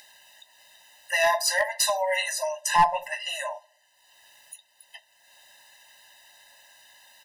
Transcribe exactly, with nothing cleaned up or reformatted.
The observatory is on top of the hill.